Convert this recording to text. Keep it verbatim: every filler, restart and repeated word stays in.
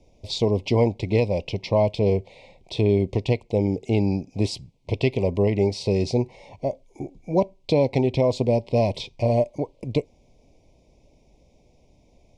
sort of joined together to try to to protect them in this particular breeding season. Uh, what uh, can you tell us about that? Uh, do